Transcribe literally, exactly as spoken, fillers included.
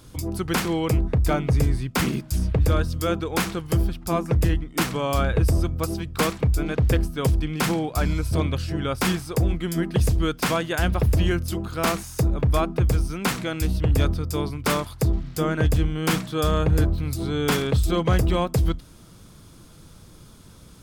Um zu betonen, Gunsy Beats. Ja, ich werde unterwürfig Puzzle gegenüber. Er ist sowas wie Gott und seine Texte auf dem Niveau eines Sonderschülers. Diese ungemütlich Spirit war ja einfach viel zu krass. Warte, wir sind gar nicht im Jahr zweitausendacht. Deine Gemüter erhitzen sich. Oh mein Gott, wird